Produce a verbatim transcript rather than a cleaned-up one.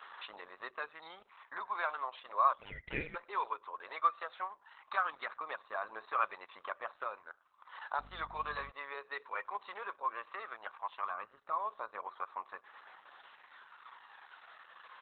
Chine et les États-Unis, le gouvernement chinois est au retour des négociations, car une guerre commerciale ne serait bénéfique à personne. Ainsi, le cours de la U D U S D pourrait continuer de progresser et venir franchir la résistance à zéro virgule soixante-sept.